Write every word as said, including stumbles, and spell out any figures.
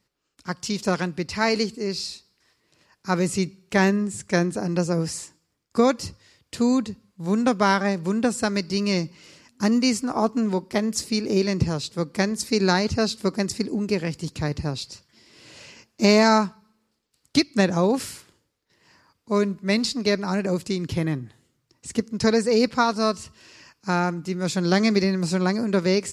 aktiv daran beteiligt ist. Aber es sieht ganz, ganz anders aus. Gott tut wunderbare, wundersame Dinge an diesen Orten, wo ganz viel Elend herrscht, wo ganz viel Leid herrscht, wo ganz viel Ungerechtigkeit herrscht. Er gibt nicht auf und Menschen geben auch nicht auf, die ihn kennen. Es gibt ein tolles Ehepaar dort, ähm, die wir schon lange, mit denen wir schon lange unterwegs